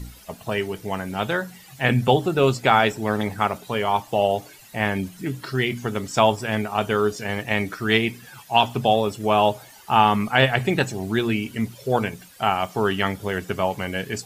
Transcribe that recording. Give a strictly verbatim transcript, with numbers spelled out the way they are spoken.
uh, play with one another. And both of those guys learning how to play off ball and create for themselves and others, and, and create off the ball as well. Um, I, I think that's really important uh, for a young player's development,